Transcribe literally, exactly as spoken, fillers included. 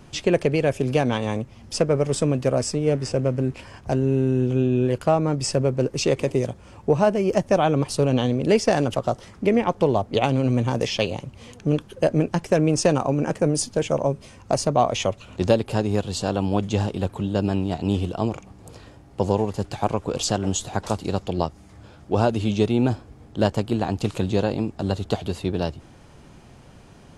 مشكلة كبيرة في الجامعة يعني بسبب الرسوم الدراسية، بسبب الإقامة، بسبب أشياء كثيرة، وهذا يأثر على محصولنا العلمي. ليس أنا فقط، جميع الطلاب يعانون من هذا الشيء يعني من من أكثر من سنة أو من أكثر من ستة أشهر أو سبعة أشهر. لذلك هذه الرسالة موجهة إلى كل من يعنيه الأمر بضرورة التحرك وإرسال المستحقات إلى الطلاب، وهذه جريمة لا تقل عن تلك الجرائم التي تحدث في بلادي.